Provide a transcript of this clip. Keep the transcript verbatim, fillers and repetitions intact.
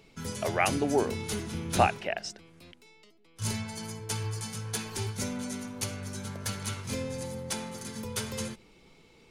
Around the World podcast.